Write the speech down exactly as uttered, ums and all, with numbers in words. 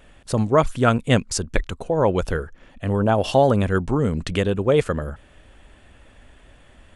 Some rough young imps had picked a quarrel with her, and were now hauling at her broom to get it away from her.